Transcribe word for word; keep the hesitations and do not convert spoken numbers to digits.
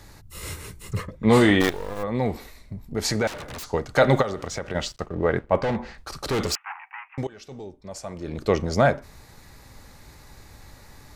Ну и, ну, всегда это происходит. Ну, каждый про себя примерно что такое говорит. Потом, кто это вспомнит, тем более, что было на самом деле, никто же не знает.